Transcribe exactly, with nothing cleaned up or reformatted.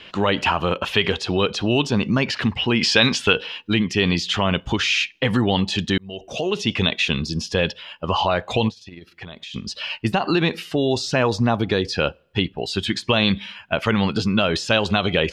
great to have a, a figure to work towards. And it makes complete sense that LinkedIn is trying to push everyone to do more quality connections instead of a higher quantity of connections. Is that limit for Sales Navigator people? So to explain, uh, for anyone that doesn't know, Sales Navigator